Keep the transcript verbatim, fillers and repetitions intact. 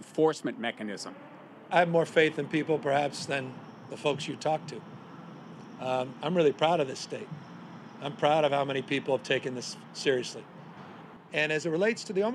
enforcement mechanism? I have more faith in people perhaps than the folks you talk to. Um, I'm really proud of this state. I'm proud of how many people have taken this seriously. And as it relates to the